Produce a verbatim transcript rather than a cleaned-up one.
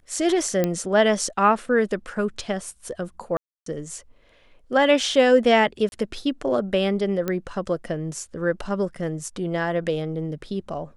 Citizens, let us offer the protests of corpses. Let us show that if the people abandon the Republicans, the Republicans do not abandon the people.